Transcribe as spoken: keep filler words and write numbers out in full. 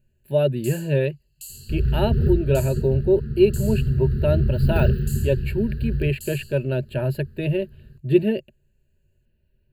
वाद यह है कि आप उन ग्राहकों को एकमुश्त भुगतान प्रसार या छूट की पेशकश करना चाह सकते हैं जिन्हें